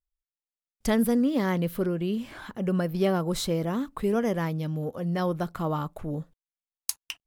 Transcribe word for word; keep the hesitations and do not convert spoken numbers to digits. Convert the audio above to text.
Tanzania nĩ bũrũri andũ mathiaga gũcera kwĩrorera nyamũ na ũthaka wakuo.